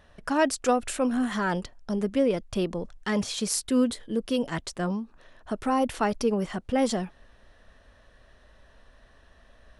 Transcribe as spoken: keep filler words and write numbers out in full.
The cards dropped from her hand on the billiard table, and she stood looking at them, her pride fighting with her pleasure.